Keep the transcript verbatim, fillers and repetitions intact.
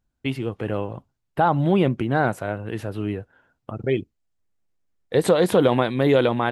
físicos, pero estaba muy empinada esa, esa subida. Horrible. Eso, eso es lo, ma- medio lo malo.